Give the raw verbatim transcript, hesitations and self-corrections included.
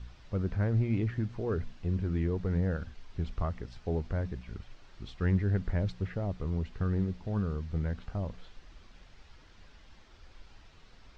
By the time he issued forth into the open air, his pockets full of packages, the stranger had passed the shop and was turning the corner of the next house.